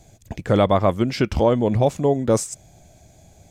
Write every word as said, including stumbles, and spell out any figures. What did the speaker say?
die Köllerbacher Wünsche, Träume und Hoffnungen, das